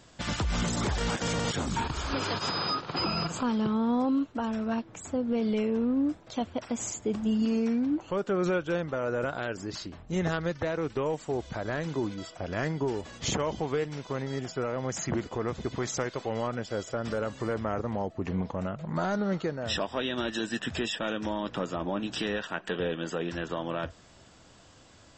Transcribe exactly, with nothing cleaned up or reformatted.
سلام، برعکس ولو کف استدیو. خودتو بذار جای این برادران ارزشی. این همه در و داف و پلنگ و یوز پلنگ و شاخ و ول میکنی میری سراغ ما سیبیل کلوف که پشت سایت قمار نشستن دارن پول مردم آپولی میکنن. معلومه که نه. شاخهای مجازی تو کشور ما تا زمانی که خط قرمزای نظام رو